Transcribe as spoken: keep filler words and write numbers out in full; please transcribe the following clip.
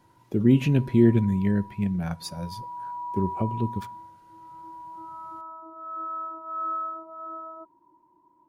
The region appeared in the European maps as the Republic of